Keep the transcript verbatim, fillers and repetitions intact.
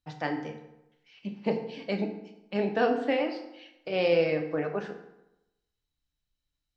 bastante. En- Entonces, eh, bueno, pues